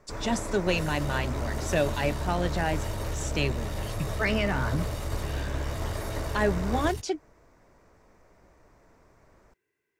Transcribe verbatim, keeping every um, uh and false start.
It's just the way my mind works, so I apologize. Stay with me. Bring it on. I want to